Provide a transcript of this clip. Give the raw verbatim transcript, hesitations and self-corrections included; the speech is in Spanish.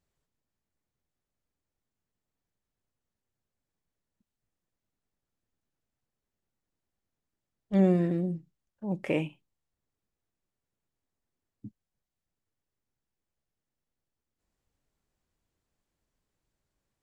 Mm, ok.